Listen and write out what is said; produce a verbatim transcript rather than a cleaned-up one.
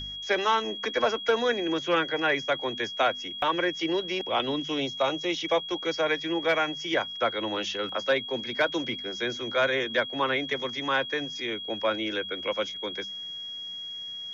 semna în câteva săptămâni în măsura în care n-a existat contestații. Am reținut din anunțul instanței și faptul că s-a reținut garanția, dacă nu mă înșel. Asta e complicat un pic, în sensul în care de acum înainte vor fi mai atenți companiile pentru a face contestații.